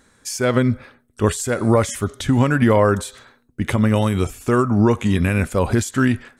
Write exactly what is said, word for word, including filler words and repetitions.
Seven, Dorsett rushed for two hundred yards, becoming only the third rookie in N F L history